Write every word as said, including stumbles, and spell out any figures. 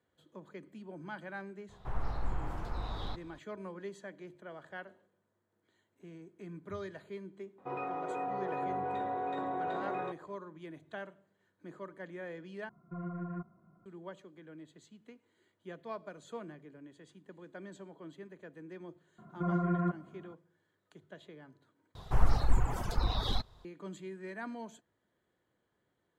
objetivos más grandes, eh, de mayor nobleza, que es trabajar eh, en pro de la gente, por la salud de la gente, para dar mejor bienestar, mejor calidad de vida al uruguayo que lo necesite y a toda persona que lo necesite, porque también somos conscientes que atendemos a más de un extranjero que está llegando. Eh, consideramos